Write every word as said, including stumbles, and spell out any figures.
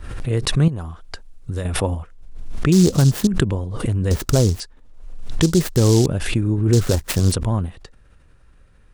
It may not, therefore, be unsuitable in this place to bestow a few reflections upon it.